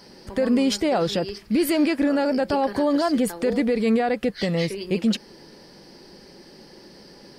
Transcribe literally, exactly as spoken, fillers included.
иштей алышат. Биз эмгек рыногунда талап кылынган кесиптерди бергенге аракеттенебиз. Экинчи